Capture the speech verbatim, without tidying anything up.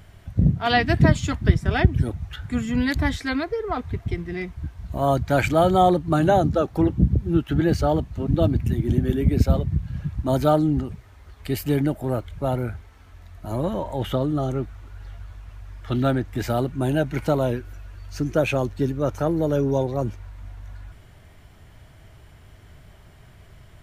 Alayda taş çok kıysalar mı? Çok. Gürcünle taşlarına değil mi alıp gitkendiler? Aa, taşlarını alıp mayna da kulüp nütübüle salıp bundan mitle geleyim elege salıp mazalın kesilerini kurattıkları. Ama o salın arı fundamentke salıp mayna bir talay sıntaş alıp gelip atallalay uvalgan.